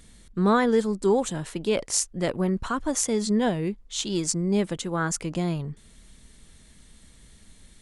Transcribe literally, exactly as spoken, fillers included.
My little daughter forgets that when Papa says no, she is never to ask again.